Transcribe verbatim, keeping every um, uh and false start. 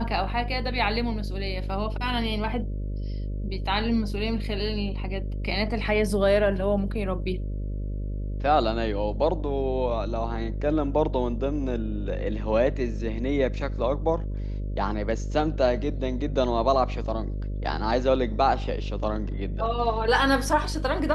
او حاجه كده، ده بيعلمه المسؤوليه. فهو فعلا يعني الواحد بيتعلم المسؤوليه من خلال الحاجات، الكائنات الحيه الصغيره اللي هو ممكن يربيها. فعلا ايوه. وبرضه لو هنتكلم برضه من ضمن ال- الهوايات الذهنيه بشكل اكبر، يعني بستمتع جدا جدا وانا بلعب شطرنج. يعني عايز اقول لك بعشق الشطرنج جدا. اه لا، انا بصراحه الشطرنج ده